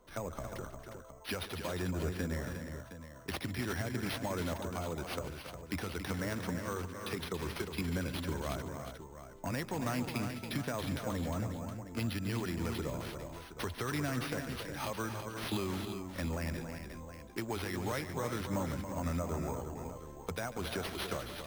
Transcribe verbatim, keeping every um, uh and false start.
helicopter, just to bite into the thin air. Its computer had to be smart enough to pilot itself, because a command from Earth takes over fifteen minutes to arrive. On April nineteenth, two thousand twenty-one, Ingenuity lifted off. For thirty-nine seconds, it hovered, flew, and landed. It was a Wright brothers moment on another world. But that was just the start.